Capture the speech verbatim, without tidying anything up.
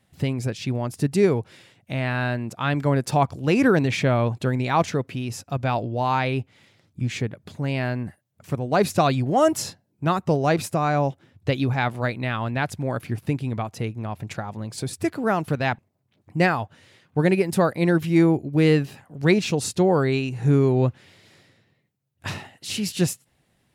things that she wants to do. And I'm going to talk later in the show during the outro piece about why you should plan for the lifestyle you want, not the lifestyle that you have right now. And that's more if you're thinking about taking off and traveling. So stick around for that. Now, we're going to get into our interview with Rachel Story, who she's just,